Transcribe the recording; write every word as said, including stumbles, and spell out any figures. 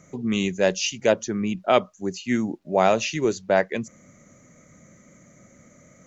told me that she got to meet up with you while she was back in